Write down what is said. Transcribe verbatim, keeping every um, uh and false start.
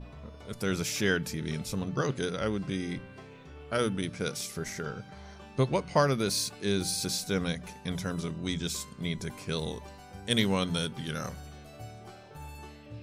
if there's a shared T V and someone broke it, I would be, I would be pissed for sure. But what part of this is systemic in terms of we just need to kill anyone that, you know,